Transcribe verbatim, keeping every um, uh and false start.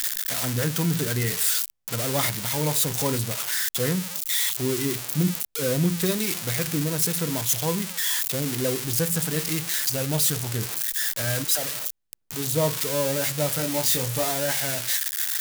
عند عيلة امي في الارياف، ببقى لوحدي بحاول افصل خالص بقى، فاهم. وايه ممكن آه، مود تاني بحب ان انا اسافر مع صحابي، فاهم، لو بالذات سفريات ايه زي المصيف وكده. آه مثلا بالظبط اه رايح بقى، فاهم، مصيف بقى رايح